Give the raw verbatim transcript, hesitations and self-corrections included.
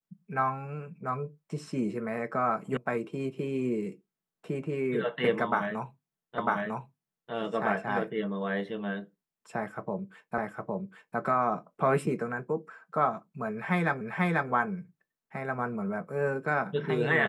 น้อง น้องที่ฉี่ใช่ไหม ก็ยกไปที่ ที่ ที่ ที่ที่เราเตเรปี็นกระบยมเอาะไว้ เนาะ กระบเอาไะว้ เนาะ เออ กใระบะชที่่ เราเตรีๆ ยมเอาไว้ใช่ไหม? ใช่ครับผม ใช่ครับผม แล้วก็พอไปฉี่ตรงนั้นปุ๊บ ก็เหมือนให้ราง ให้รางวัล ให้รางวัลเหมือนแบบ เออ ก็ก็ใคหือให้อ